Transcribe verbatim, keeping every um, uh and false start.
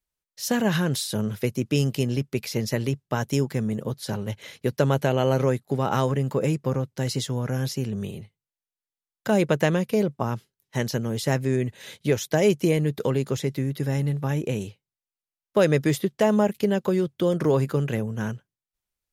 Sarah Hansson veti pinkin lippiksensä lippaa tiukemmin otsalle, jotta matalalla roikkuva aurinko ei porottaisi suoraan silmiin. Kaipa tämä kelpaa, hän sanoi sävyyn, josta ei tiennyt, oliko se tyytyväinen vai ei. Voimme pystyttää markkinakojut tuon ruohikon reunaan.